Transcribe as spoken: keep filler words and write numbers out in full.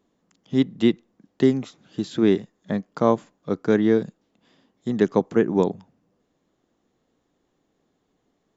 he did things his way and carved a career in the corporate world